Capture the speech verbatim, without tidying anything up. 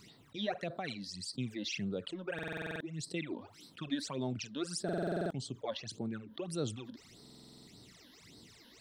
e até países, investindo aqui no Brasil e no exterior. Tudo isso ao longo de doze semanas, com suporte respondendo todas as dúvidas